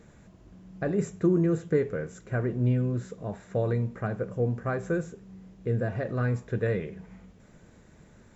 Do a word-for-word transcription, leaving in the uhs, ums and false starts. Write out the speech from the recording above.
At least two newspapers carried news of falling private home prices in their headlines today.